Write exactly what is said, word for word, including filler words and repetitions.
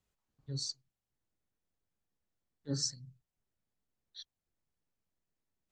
Yo sé, yo sé.